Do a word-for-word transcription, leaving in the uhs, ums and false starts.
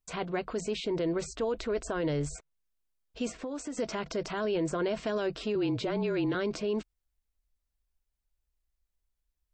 had requisitioned and restored to its owners. His forces attacked Italians on F L O Q in January nineteen